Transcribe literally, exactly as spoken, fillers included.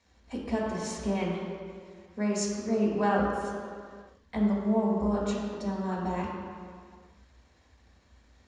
It cut the skin, raised great welts, and the warm blood trickled down my back.